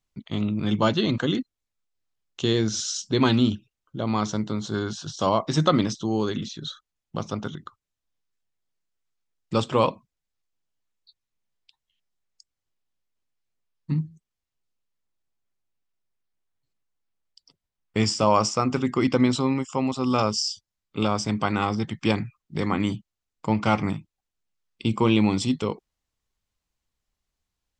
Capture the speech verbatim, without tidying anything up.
en el Valle, en Cali, que es de maní, la masa, entonces estaba, ese también estuvo delicioso, bastante rico. ¿Lo has probado? Mm. Está bastante rico y también son muy famosas las, las empanadas de pipián, de maní, con carne y con limoncito.